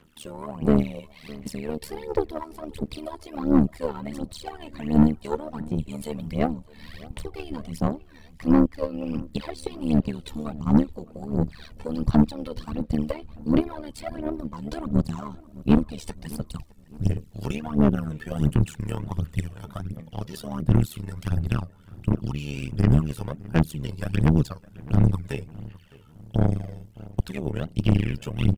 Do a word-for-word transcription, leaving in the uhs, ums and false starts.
네, 그래서 이런 트렌드도 항상 좋긴 하지만 그 안에서 취향의 갈려는 여러 가지인 셈인데요. 투게이가 돼서 그만큼 할 수 있는 이야기도 정말 많을 거고 보는 관점도 다를 텐데 우리만의 채널을 한번 만들어보자 이렇게 시작됐었죠. 네, 우리만이라는 표현이 좀 중요한 것 같아요. 약간 어디서나 들을 수 있는 게 아니라 좀 우리 네 명이서만 할 수 있는 이야기를 해보자 라는 건데 어, 어떻게 보면 이게 일종의